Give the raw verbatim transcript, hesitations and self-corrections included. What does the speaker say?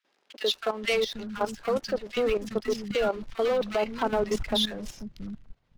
The Foundation must host a viewing for this film, followed by panel discussions. Mm-hmm.